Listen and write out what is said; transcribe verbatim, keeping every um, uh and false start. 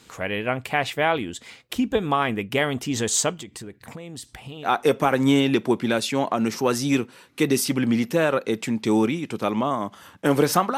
credited on cash values. Keep in mind that guarantees are subject to the claims paying. À épargner les populations à ne choisir que des cibles militaires est une théorie totalement invraisemblable.